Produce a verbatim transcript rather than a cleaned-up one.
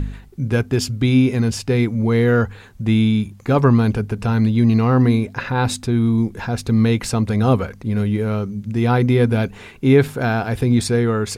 that this be in a state where the government at the time, the Union Army, has to has to make something of it. You know, you, uh, the idea that if, uh, I think you say, or